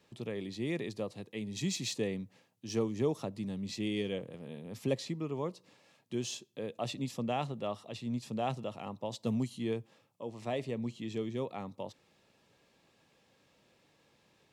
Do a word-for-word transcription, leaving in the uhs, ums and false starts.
te realiseren is dat het energiesysteem sowieso gaat dynamiseren, uh, flexibeler wordt. Dus uh, als je niet vandaag de dag, als je je niet vandaag de dag aanpast, dan moet je je over vijf jaar moet je je sowieso aanpassen.